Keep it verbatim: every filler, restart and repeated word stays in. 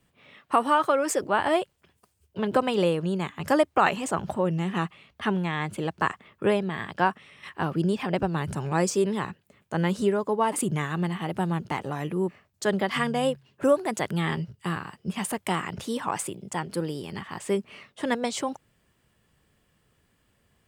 พอพ่อเขารู้สึกว่าเอ้ยมันก็ไม่เลวนี่นะก็เลยปล่อยให้สองคนนะคะทำงานศิลปะเรื่อยมาก็วินนี่ทำได้ประมาณสองร้อยชิ้นค่ะตอนนั้นฮีโร่ก็วาดสีน้ำนะคะได้ประมาณแปดร้อยรูปจนกระทั่งได้ร่วมกันจัดงานนิทรรศการที่หอศิลป์จามจุรีนะคะซึ่งช่วงนั้นเป็นช่วง